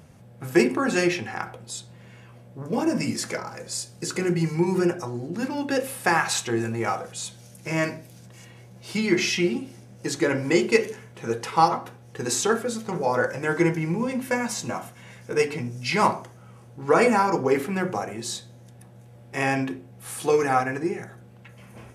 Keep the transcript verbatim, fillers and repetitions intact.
vaporization happens. One of these guys is going to be moving a little bit faster than the others, and he or she is going to make it to the top, to the surface of the water, and they're going to be moving fast enough that they can jump right out away from their buddies and float out into the air.